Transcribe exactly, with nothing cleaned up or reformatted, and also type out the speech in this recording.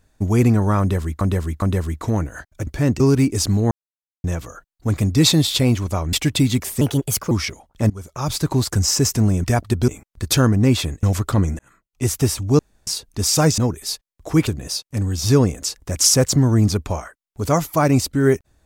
waiting around every, every, every corner. Dependability is more than ever. When conditions change without strategic thinking is crucial, and with obstacles consistently adaptability, determination in overcoming them. It's this willingness, decisive notice, quickness, and resilience that sets Marines apart. With our fighting spirit,